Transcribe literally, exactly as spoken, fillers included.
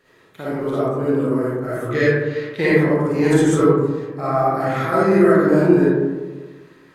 kind of goes out the window, I, I forget, can't come up with the answer. So uh, I highly recommend that